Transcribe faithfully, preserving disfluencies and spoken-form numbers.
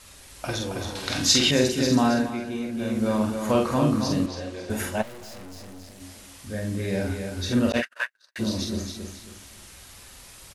Also ganz sicher ist es mal gegeben, wenn wir vollkommen sind, befreit sind, wenn wir das Himmelreich sind.